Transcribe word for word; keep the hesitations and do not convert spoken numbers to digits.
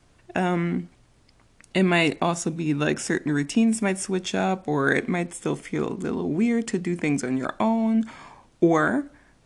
Um, it might also be like certain routines might switch up, or it might still feel a little weird to do things on your own, or